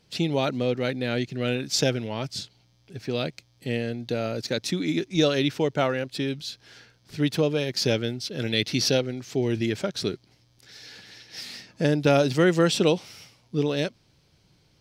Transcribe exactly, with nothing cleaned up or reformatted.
fifteen watt mode right now. You can run it at seven watts if you like. And uh, it's got two E L eighty-four power amp tubes, three twelve A X sevens, and an A T seven for the effects loop. And uh, it's very versatile little amp.